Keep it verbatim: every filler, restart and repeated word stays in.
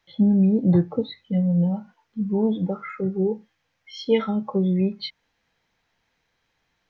Filimi de Koskiana, Bouz, Barchovo, Sierakowicz.